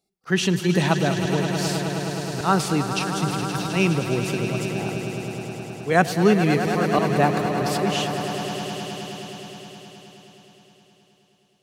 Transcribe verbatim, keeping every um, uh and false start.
Christians need to have that voice. And honestly, the church needs to reclaim the voice that it once had. We absolutely need to be a part of that conversation.